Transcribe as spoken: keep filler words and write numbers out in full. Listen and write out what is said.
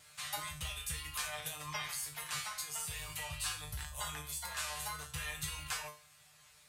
We about to take the crowd down to Mexico. Just saying, bar chillin' under the stars with a banjo bar.